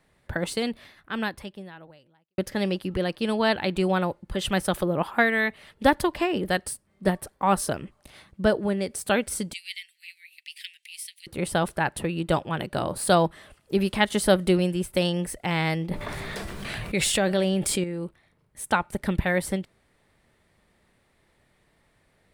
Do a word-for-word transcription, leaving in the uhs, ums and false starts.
person, I'm not taking that away. Like, if it's going to make you be like, you know what, I do want to push myself a little harder, that's okay. That's, that's awesome. But when it starts to do it in a way where you become abusive with yourself, that's where you don't want to go. So if you catch yourself doing these things and you're struggling to stop the comparison,